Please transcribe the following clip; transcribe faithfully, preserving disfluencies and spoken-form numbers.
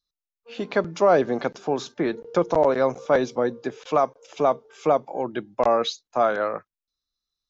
He kept driving at full speed, totally unfazed by the flap, flap, flap of the bar's tire.